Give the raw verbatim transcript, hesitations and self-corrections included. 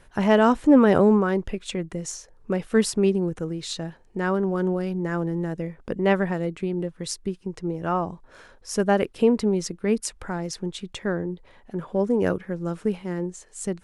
I had often in my own mind pictured this, my first meeting with Alicia, now in one way, now in another, but never had I dreamed of her speaking to me at all, so that it came to me as a great surprise when she turned, and holding out her lovely hands, said